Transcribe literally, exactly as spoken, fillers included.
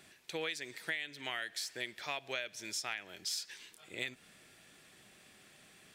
toys and crayons marks than cobwebs and silence. And